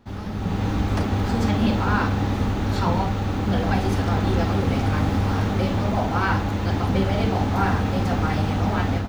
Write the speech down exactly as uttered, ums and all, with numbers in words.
คือฉันเห็นว่าเขาเหมือนไปที่สตอรี่แล้วก็อยู่ในการว่าเบนก็บอกว่าแต่ตอนเบนไม่ได้บอกว่าเบนจะไปไงเมื่อวานเนี่ย